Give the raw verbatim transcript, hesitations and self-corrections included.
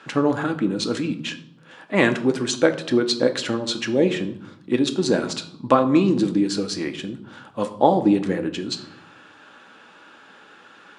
internal happiness of each, and with respect to its external situation, it is possessed, by means of the association, of all the advantages